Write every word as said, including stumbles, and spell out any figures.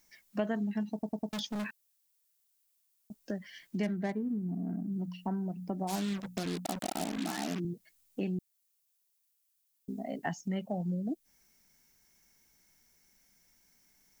بدل ما هنحط شوية نحط جمبري م- متحمر طبعا في الطبقة مع ال... ال... الأسماك عموما.